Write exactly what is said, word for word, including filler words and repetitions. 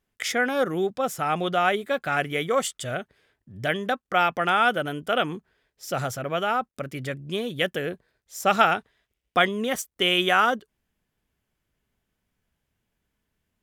क्षणरूपसामुदायिककार्ययोश्च दण्डप्रापणादनन्तरं सः सर्वदा प्रतिजज्ञे यत् सः पण्यस्तेयाद्